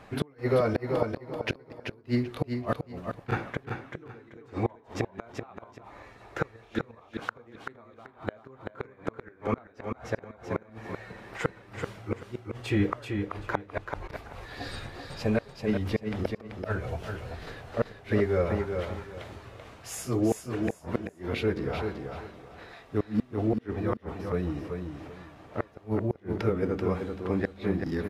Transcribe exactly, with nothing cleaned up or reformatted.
做了一个一个一个这个抽屉抽屉抽屉儿童，这就这就这个情况，简单简单讲，特别是这个客厅非常的大，来多少客人都可以容纳容纳下容纳下，顺顺顺去去看一看看一看。现在现在已经已经二楼二楼二是一个一个四屋四屋的一个设计设计啊，有有屋子比较少，所以所以二层屋屋子特别的多，中间是以